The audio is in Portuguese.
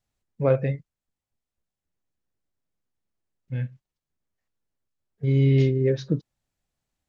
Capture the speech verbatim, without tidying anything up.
Agora tem, né? E eu escuto.